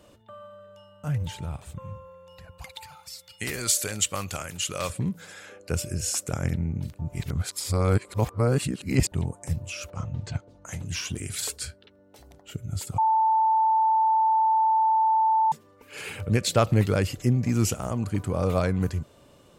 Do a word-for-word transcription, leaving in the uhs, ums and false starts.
Einschlafen, der Podcast. Hier ist entspannter Einschlafen. Das ist dein Zeug, welches gehst du entspannt einschläfst. Schön, dass du. Und jetzt starten wir gleich in dieses Abendritual rein mit dem